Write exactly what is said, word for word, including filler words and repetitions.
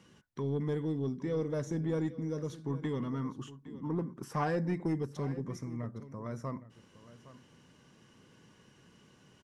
तो वो मेरे को भी बोलती है। और वैसे भी यार इतनी ज्यादा सपोर्टिव है ना मैम, मतलब शायद ही कोई बच्चा उनको पसंद ना करता हो ऐसा।